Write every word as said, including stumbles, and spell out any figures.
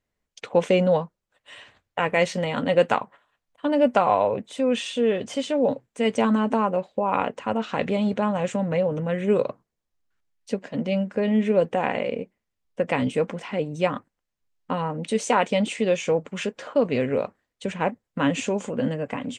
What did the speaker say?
陀菲诺，大概是那样那个岛。它那个岛就是，其实我在加拿大的话，它的海边一般来说没有那么热，就肯定跟热带的感觉不太一样。啊、就夏天去的时候不是特别热，就是还蛮舒服的那个感觉。